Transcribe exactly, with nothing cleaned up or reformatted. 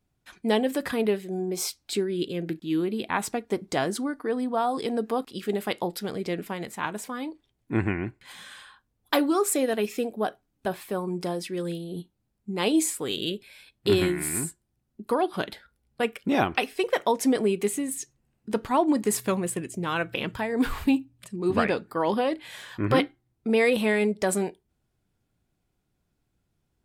None of the kind of mystery ambiguity aspect that does work really well in the book, even if I ultimately didn't find it satisfying. Mm-hmm. I will say that I think what the film does really nicely is mm-hmm. girlhood. Like, yeah. I think that ultimately this is, the problem with this film is that it's not a vampire movie. It's a movie right. about girlhood. Mm-hmm. But Mary Harron doesn't